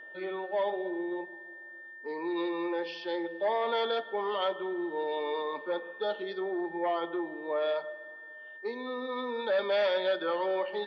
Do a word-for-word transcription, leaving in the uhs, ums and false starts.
الغرور إن الشيطان لكم عدو فاتخذوه عدوا إنما يدعو